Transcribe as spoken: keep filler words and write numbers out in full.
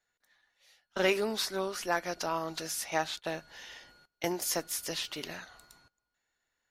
Regungslos lag er da und es herrschte entsetzte Stille.